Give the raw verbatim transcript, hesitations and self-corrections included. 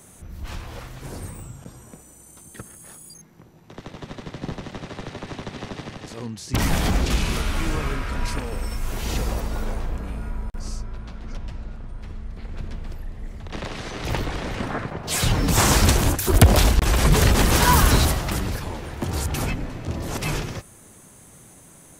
Zone C. You are in control. Show up your needs.